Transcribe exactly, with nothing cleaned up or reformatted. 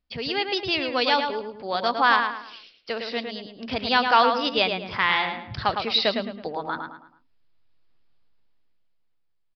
就因为毕竟如果要读博的话，就是你你肯定要高绩点，你才好去升博嘛。